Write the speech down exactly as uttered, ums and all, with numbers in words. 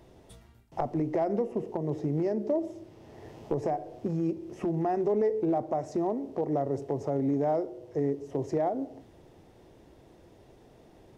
aplicando sus conocimientos, o sea, y sumándole la pasión por la responsabilidad eh, social,